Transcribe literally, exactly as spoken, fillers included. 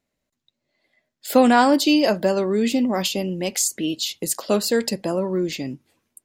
Phonology of Belarusian Russian mixed speech is closer to Belarusian.